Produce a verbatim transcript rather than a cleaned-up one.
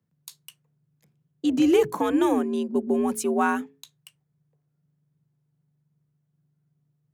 Ìdílé kan náà ni gbogbo wọn ti wá.